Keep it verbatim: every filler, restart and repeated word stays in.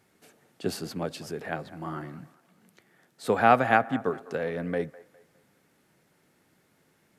just as much as it has mine. So have a happy birthday, and may